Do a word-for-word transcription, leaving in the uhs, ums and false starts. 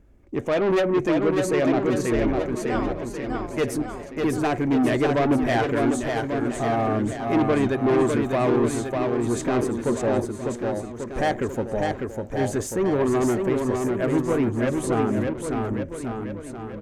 If I don't have anything good to say, I'm not going to say I'm not going to say I'm not going to say it's it's not going to be negative on the Packers. Um, anybody that knows and follows follows Wisconsin football, football, Packer football, Packer football. There's this thing going around on Facebook. Everybody rips on, rips on, rips on.